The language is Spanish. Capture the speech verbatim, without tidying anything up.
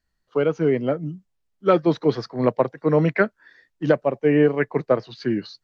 Fuera se ven la- las dos cosas, como la parte económica y la parte de recortar subsidios.